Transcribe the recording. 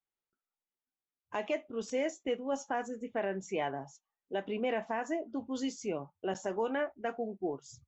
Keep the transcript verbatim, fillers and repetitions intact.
Aquest procés té dues fases diferenciades: la primera fase, d'oposició; la segona, de concurs.